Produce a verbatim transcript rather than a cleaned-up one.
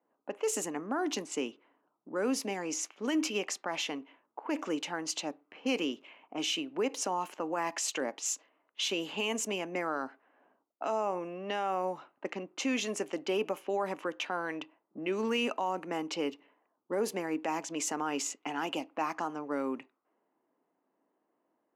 But this is an emergency. Rosemary's flinty expression quickly turns to pity as she whips off the wax strips. She hands me a mirror. Oh no, the contusions of the day before have returned, newly augmented. Rosemary bags me some ice, and I get back on the road.